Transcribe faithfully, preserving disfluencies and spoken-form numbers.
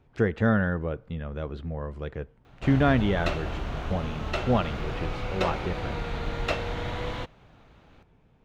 Trey Turner, but, you know, that was more of like a two ninety average, twenty twenty, which is a lot different.